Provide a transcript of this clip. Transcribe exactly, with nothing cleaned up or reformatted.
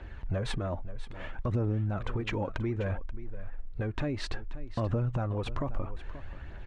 No smell, other than that which ought to be there. No taste, other than was proper.